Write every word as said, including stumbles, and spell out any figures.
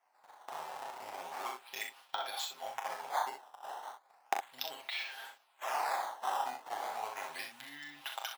numéro deux et inversement pour le numéro. Donc, on va le début.